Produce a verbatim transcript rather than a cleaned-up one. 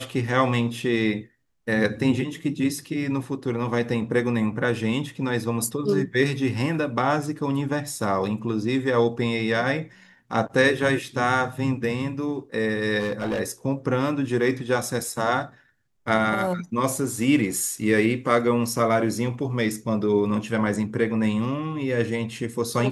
que realmente é, tem gente que diz que no futuro não vai ter emprego nenhum para a gente, que nós vamos todos Sim. viver de renda básica universal. Inclusive a OpenAI até já está vendendo, é, aliás, comprando o direito de acessar a- Ah, as nossas íris, e aí paga um saláriozinho por mês quando não tiver mais emprego nenhum e a gente for só